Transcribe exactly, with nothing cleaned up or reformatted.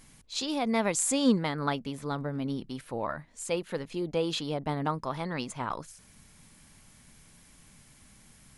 She had never seen men like these lumbermen eat before, save for the few days she had been at Uncle Henry's house.